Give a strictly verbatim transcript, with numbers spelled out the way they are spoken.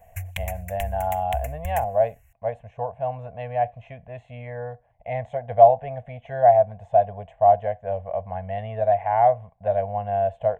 and then uh, and then yeah, write write some short films that maybe I can shoot this year, and start developing a feature. I haven't decided which project of, of my many that I have that I want to start